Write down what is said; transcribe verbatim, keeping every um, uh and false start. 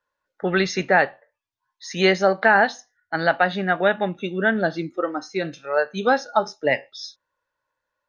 Publicitat: si és el cas, en la pàgina web on figuren les informacions relatives als plecs.